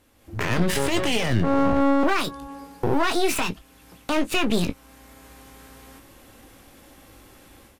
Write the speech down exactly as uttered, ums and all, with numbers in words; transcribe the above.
Amphibian. Right. What you said. Amphibian.